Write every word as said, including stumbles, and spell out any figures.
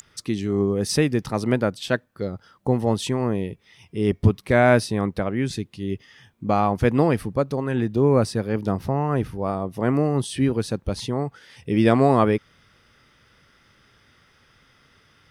Ce que j'essaie de transmettre à chaque euh, convention et, et podcast et interview, c'est que, bah, en fait, non, il ne faut pas tourner le dos à ses rêves d'enfant. Il faut euh, vraiment suivre cette passion. Évidemment, avec